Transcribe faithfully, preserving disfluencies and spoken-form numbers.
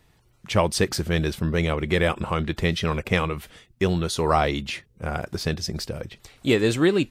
child sex offenders from being able to get out in home detention on account of illness or age uh, at the sentencing stage. Yeah, there's really